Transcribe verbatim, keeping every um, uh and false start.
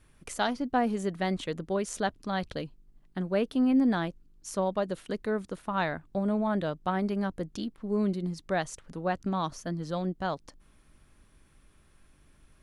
Excited by his adventure, the boy slept lightly, and waking in the night, saw by the flicker of the fire Onawandah binding up a deep wound in his breast with wet moss and his own belt.